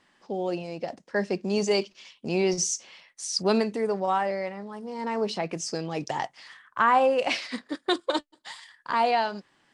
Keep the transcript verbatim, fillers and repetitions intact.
pool, you know, you got the perfect music and you just swimming through the water. And I'm like, man, I wish I could swim like that. I, I, um,